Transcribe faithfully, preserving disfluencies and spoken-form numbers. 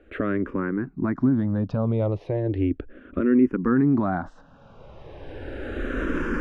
Trying climate, like living, they tell me, on a sand heap, underneath a burning glass.